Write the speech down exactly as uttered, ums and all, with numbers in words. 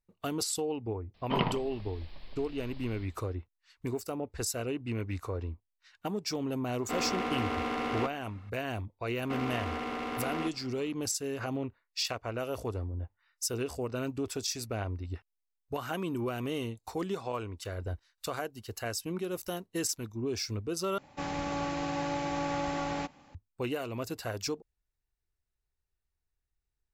I'm a soul boy. I'm a dole boy. دول یعنی بیمه بیکاری. میگفتم ما پسرای بیمه بیکاریم. اما جمله معروفشون این بود. وام بام I am a man. وام یه جورایی مثل همون شپلق خودمونه. صدای خوردن دو تا چیز به هم دیگه. با همین وامه کلی حال میکردن تا حدی که تصمیم گرفتن اسم گروهشون رو بذارن با یه علامت تعجب